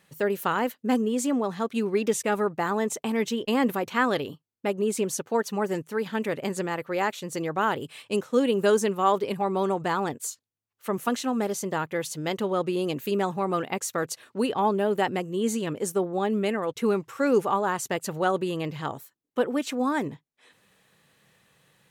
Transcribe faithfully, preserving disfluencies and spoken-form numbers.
thirty-five. Magnesium will help you rediscover balance, energy, and vitality. Magnesium supports more than three hundred enzymatic reactions in your body, including those involved in hormonal balance. From functional medicine doctors to mental well-being and female hormone experts, we all know that magnesium is the one mineral to improve all aspects of well-being and health. But which one?